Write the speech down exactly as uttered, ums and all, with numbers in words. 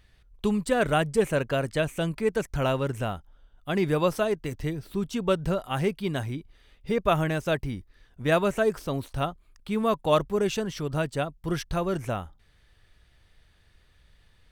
तुमच्या राज्य सरकारच्या संकेतस्थळावर जा आणि व्यवसाय तेथे सूचीबद्ध आहे की नाही हे पाहण्यासाठी व्यावसायिक संस्था किंवा कॉर्पोरेशन शोधाच्या पृष्ठावर जा.